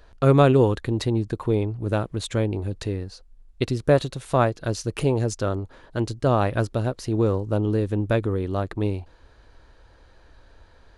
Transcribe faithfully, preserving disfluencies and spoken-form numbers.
"O my lord," continued the queen, without restraining her tears, "it is better to fight as the king has done, and to die, as perhaps he will, than live in beggary like me."